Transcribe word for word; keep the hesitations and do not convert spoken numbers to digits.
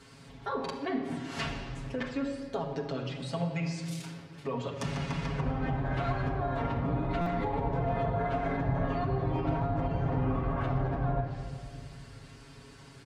Oh, nice. Let's just stop the touch. Some of these close up.